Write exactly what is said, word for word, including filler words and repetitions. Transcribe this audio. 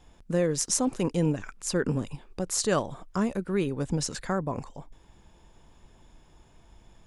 There's something in that, certainly, but still, I agree with Missus Carbuncle.